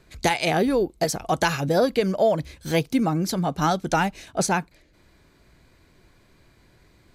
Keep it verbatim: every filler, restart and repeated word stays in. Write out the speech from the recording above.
Der er jo, altså, og der har været gennem årene rigtig mange, som har peget på dig og sagt,